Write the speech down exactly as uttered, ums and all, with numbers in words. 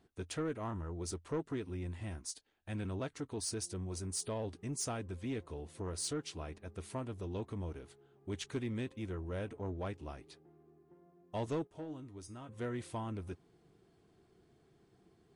the turret armor was appropriately enhanced, and an electrical system was installed inside the vehicle for a searchlight at the front of the locomotive, which could emit either red or white light. Although Poland was not very fond of the